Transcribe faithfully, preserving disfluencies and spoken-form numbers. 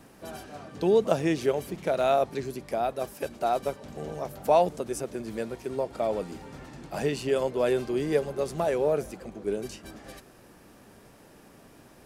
Toda a região ficará prejudicada, afetada com a falta desse atendimento naquele local ali. A região do Ayanduí é uma das maiores de Campo Grande.